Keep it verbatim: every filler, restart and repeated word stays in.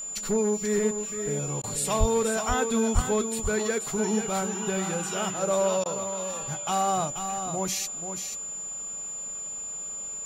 کوبی به رخسار عدو خطبه کوبنده زهرا. اب مش